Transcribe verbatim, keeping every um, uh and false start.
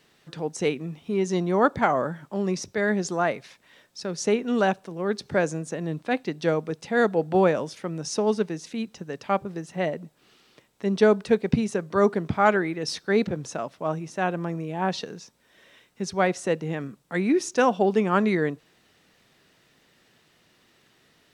told Satan, "He is in your power, only spare his life." So Satan left the Lord's presence and infected Job with terrible boils from the soles of his feet to the top of his head. Then Job took a piece of broken pottery to scrape himself while he sat among the ashes. His wife said to him, "Are you still holding on to your